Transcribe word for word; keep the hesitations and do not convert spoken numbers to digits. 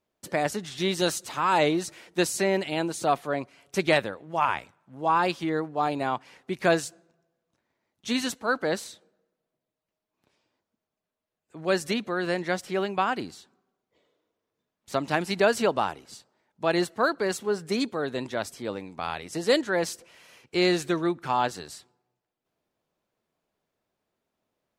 passage, Jesus ties the sin and the suffering together. Why? Why here? Why now? Because Jesus' purpose was deeper than just healing bodies. Sometimes he does heal bodies, but his purpose was deeper than just healing bodies. His interest is the root causes.